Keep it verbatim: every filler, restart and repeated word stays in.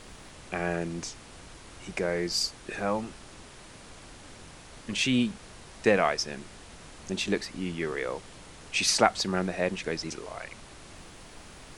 and he goes, Helm? And she dead-eyes him. Then she looks at you, Uriel. She slaps him around the head and she goes, he's lying.